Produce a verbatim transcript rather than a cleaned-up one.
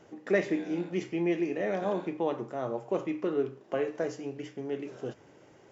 clash with English Premier-League then how people want to come of course people will prioritise English Premier-League first